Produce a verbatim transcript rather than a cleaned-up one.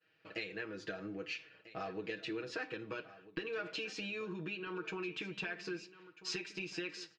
A and M has done, which uh, we'll get to in a second. But then you have T C U, who beat number twenty-two Texas sixty-six